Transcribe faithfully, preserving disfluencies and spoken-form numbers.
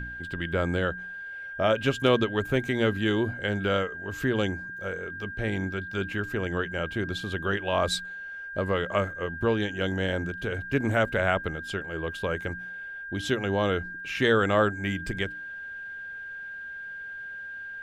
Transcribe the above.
things to be done there. Uh, just know that we're thinking of you, and uh, we're feeling uh, the pain that, that you're feeling right now, too. This is a great loss of a, a, a brilliant young man that uh, didn't have to happen, it certainly looks like. And we certainly want to share in our need to get